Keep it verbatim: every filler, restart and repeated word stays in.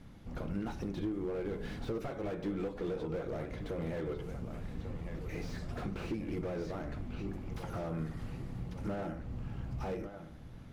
got nothing to do with what I do. So the fact that I do look a little bit like Tony Hayward is completely by design. Um, man, I